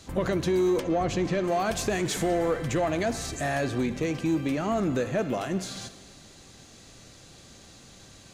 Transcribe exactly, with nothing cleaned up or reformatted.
Welcome to Washington Watch. Thanks for joining us as we take you beyond the headlines